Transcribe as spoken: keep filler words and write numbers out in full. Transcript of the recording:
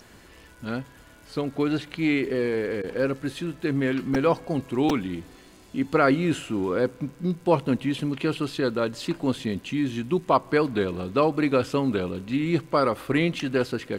né? São coisas que é, era preciso ter me melhor controle, e para isso é importantíssimo que a sociedade se conscientize do papel dela, da obrigação dela, de ir para frente dessas questões.